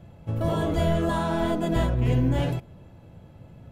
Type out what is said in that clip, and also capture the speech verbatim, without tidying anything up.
For there lie the napkin neck